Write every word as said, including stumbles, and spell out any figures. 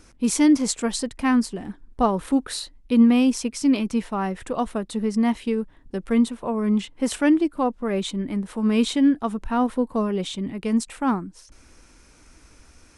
He sent his trusted counselor, Paul Fuchs, in May sixteen eighty-five to offer to his nephew, the Prince of Orange, his friendly cooperation in the formation of a powerful coalition against France.